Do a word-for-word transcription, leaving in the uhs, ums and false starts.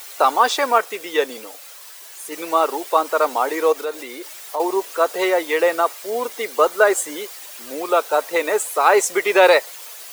ತಮಾಷೆ ಮಾಡ್ತಿದೀಯ ನೀನು. ಸಿನಿಮಾ ರೂಪಾಂತರ ಮಾಡಿರೋದ್ರಲ್ಲಿ ಅವರು ಕಥೆಯ ಎಳೆನ ಪೂರ್ತಿ ಬದಲಾಯಿಸಿ ಮೂಲ ಕಥೆನೇ ಸಾಯಿಸ್ಬಿಟ್ಟಿದ್ದಾರೆ.